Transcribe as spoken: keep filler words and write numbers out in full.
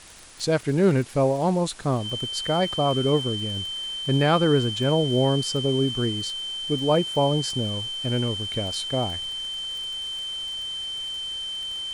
This afternoon it fell almost calm, but the sky clouded over again, and now there is a gentle, warm, southerly breeze, with light falling snow and an overcast sky.